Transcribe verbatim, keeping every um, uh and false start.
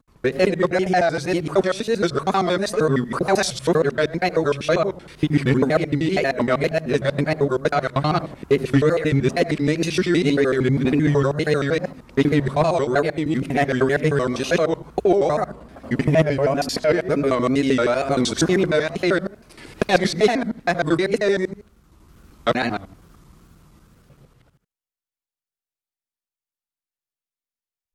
Everybody has a consciousness of common for you. That's for your bank over show. You can get me at a bank over if you're in the technique street in the New York area, if you call you can have your own show, or you can have your own social media on the stream back here. Thanks again. Have a great day. Bye.